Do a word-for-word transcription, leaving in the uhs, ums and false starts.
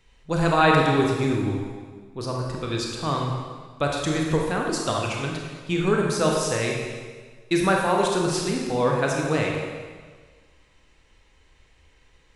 "What have I to do with you?" was on the tip of his tongue, but to his profound astonishment, he heard himself say, "Is my father still asleep, or has he waked?"